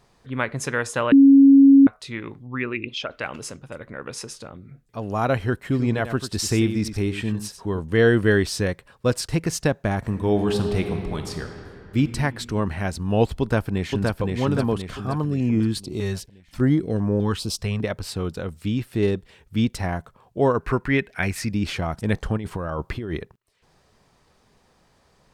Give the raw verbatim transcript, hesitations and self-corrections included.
you might consider a stellate to really shut down the sympathetic nervous system. A lot of Herculean efforts to save these patients who are very, very sick. Let's take a step back and go over some take-home points here. V TAC Storm has multiple definitions, but one of the most commonly used is three or more sustained episodes of V Fib, V TAC, or appropriate I C D shock in a twenty-four hour period.